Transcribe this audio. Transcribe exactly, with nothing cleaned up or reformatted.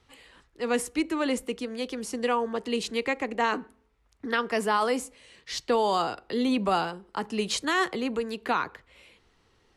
воспитывали с таким неким синдромом отличника, когда нам казалось, что либо отлично, либо никак.